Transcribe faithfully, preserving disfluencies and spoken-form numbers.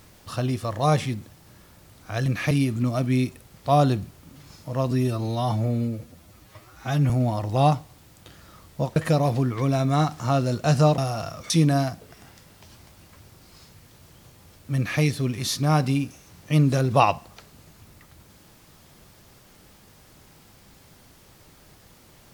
الخليفة الراشد علي نحي بن أبي طالب رضي الله عنه وأرضاه، وذكره العلماء هذا الأثر حسن من حيث الإسناد عند البعض،